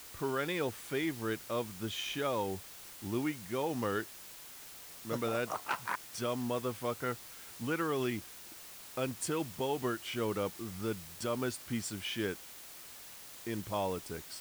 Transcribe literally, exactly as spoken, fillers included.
perennial favorite of the show, Louis Gohmert. Remember that dumb motherfucker? Literally, until Boebert showed up, the dumbest piece of shit in politics.